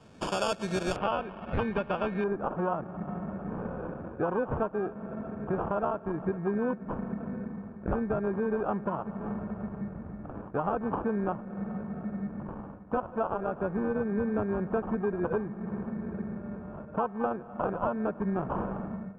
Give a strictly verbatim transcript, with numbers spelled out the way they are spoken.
صلاة في الرحال عند تغير الأحوال. والرخصة في الصلاة في البيوت عند نزول الأمطار. وهذه السنة تخفى على كثير ممن ينتسب للعلم فضلا عن عامة الناس.